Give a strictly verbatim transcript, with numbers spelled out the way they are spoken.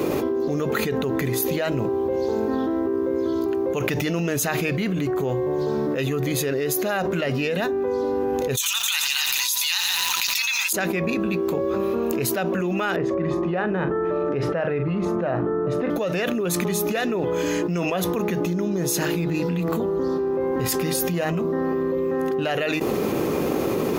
un objeto cristiano, porque tiene un mensaje bíblico. Ellos dicen, esta playera es una playera cristiana porque tiene mensaje bíblico. Esta pluma es cristiana, esta revista, este cuaderno es cristiano, nomás porque tiene un mensaje bíblico, es cristiano. La realidad